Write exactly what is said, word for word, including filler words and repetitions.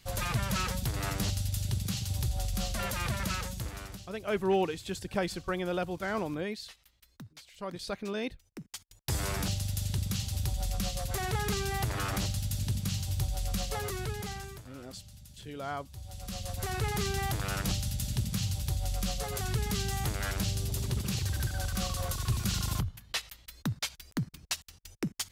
I think overall it's just a case of bringing the level down on these. Let's try this second lead. Oh, that's too loud.